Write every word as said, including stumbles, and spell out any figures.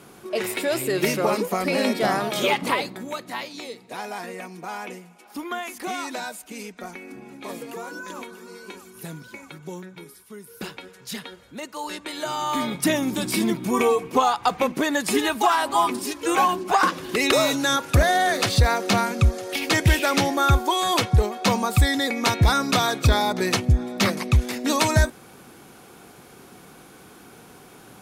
Exclusive from Queen Jam. Yeah, tight, what I eat. Dalai and Bali. To my Skilla's keeper. Zambia, bonus, first. Make a we belong. Tendo chini puropa. Apa pena chile vago chituropa. Nilina pressure fan. Nipita muma vuto. Koma sini makamba chabe.